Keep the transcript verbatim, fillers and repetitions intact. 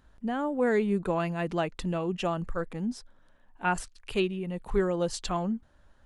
"Now where are you going, I'd like to know, John Perkins?" asked Katy in a querulous tone.